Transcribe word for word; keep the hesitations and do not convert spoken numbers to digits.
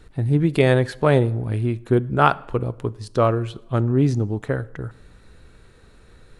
and he began explaining why he could not put up with his daughter's unreasonable character.